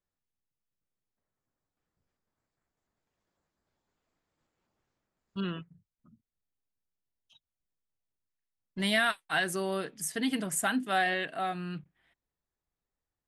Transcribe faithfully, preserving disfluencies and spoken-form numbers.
Hm. Naja, also das finde ich interessant, weil ähm,